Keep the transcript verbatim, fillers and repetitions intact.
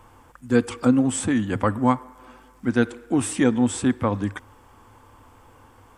d'être annoncé, il n'y a pas que moi, mais d'être aussi annoncé par des